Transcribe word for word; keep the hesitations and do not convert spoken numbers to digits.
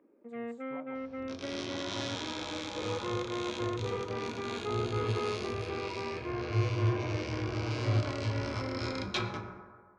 to struggle.